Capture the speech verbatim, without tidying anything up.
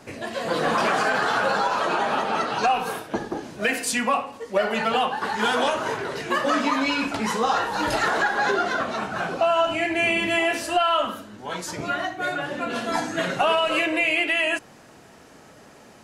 Love lifts you up where we belong. You know what? All you need is love. All you need is love. Why are you singing? All you need is